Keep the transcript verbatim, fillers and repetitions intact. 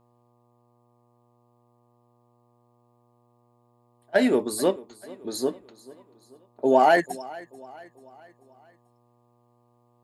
ايوه بالظبط، بالظبط. هو عايز